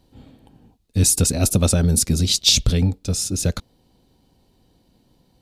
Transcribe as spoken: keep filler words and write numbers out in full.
ist das Erste, was einem ins Gesicht springt. Das ist ja